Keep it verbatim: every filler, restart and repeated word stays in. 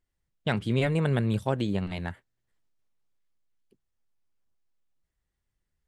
อย่างพรีเมียมนี่มันมันมีข้อดียังไงนะ